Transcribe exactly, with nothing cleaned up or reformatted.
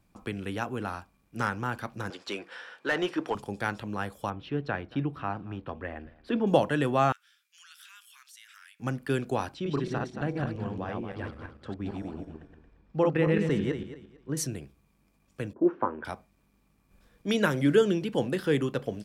เป็นระยะเวลานานมากครับนานจริงๆและนี่คือผลของการทำลายความเชื่อใจที่ลูกค้ามีต่อแบรนด์ซึ่งผมบอกได้เลยว่ามูลค่าความเสียหายมันเกินกว่าที่บริษัทได้คำนวณไว้อย่างทวีคูณบทเรียนที่สี่ listening เป็นผู้ฟังครับมีหนังอยู่เรื่องนึงที่ผมได้เคยดูแต่ผม